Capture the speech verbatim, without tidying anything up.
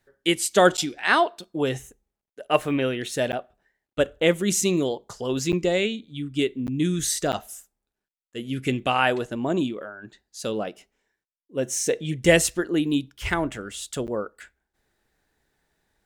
it starts you out with a familiar setup, but every single closing day, you get new stuff that you can buy with the money you earned. So like, let's say you desperately need counters to work.